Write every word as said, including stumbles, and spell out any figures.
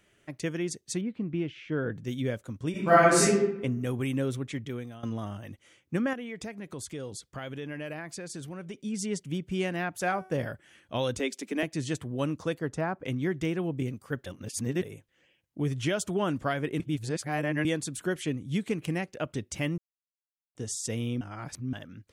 activities, so you can be assured that you have complete privacy and nobody knows what you're doing online. No matter your technical skills, Private Internet Access is one of the easiest V P N apps out there. All it takes to connect is just one click or tap, and your data will be encrypted. With just one Private Internet subscription, you can connect up to ten the same time.